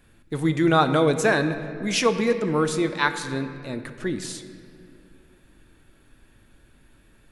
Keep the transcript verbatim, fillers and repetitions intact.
If we do not know its end, we shall be at the mercy of accident and caprice.